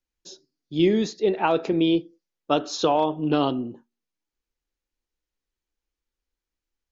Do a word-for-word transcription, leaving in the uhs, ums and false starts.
used in alchemy but saw none.